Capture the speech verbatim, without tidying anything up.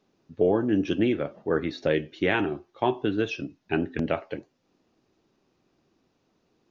Born in Geneva where he studied piano, composition and conducting.